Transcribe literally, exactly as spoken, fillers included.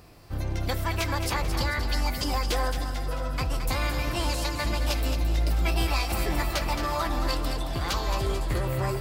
The for them a chat can't be a fear dog. A determination to make it. If me the lights, enough for them one make it. I like to fight.